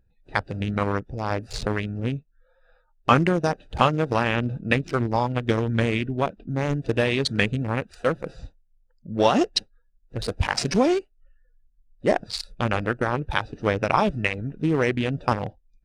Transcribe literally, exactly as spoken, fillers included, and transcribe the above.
Captain Nemo replied serenely. Under that tongue of land, nature long ago made what man today is making on its surface. What? There's a passageway? Yes, an underground passageway that I've named the Arabian Tunnel.